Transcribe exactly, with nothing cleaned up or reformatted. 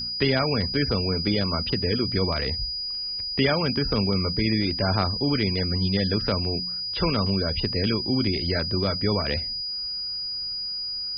တရားဝင်တွေ့ဆုံခွင့်ပေးရမှာဖြစ်တယ်လို့ပြောပါတယ်။တရားဝင်တွေ့ဆုံခွင့်မပေးသေးဒါဟာဥပဒေနဲ့မညီတဲ့လှုပ်ဆောင်မှုချုပ်နှောင်မှုသာဖြစ်တယ်လို့ဥပဒေအရသူကပြောပါတယ်။